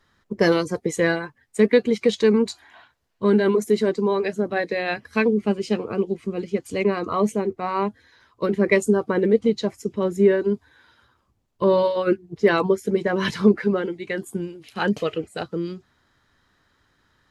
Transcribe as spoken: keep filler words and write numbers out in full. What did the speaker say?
Genau, das hat mich sehr, sehr glücklich gestimmt. Und dann musste ich heute Morgen erstmal bei der Krankenversicherung anrufen, weil ich jetzt länger im Ausland war und vergessen habe, meine Mitgliedschaft zu pausieren. Und ja, musste mich da mal drum kümmern, um die ganzen Verantwortungssachen.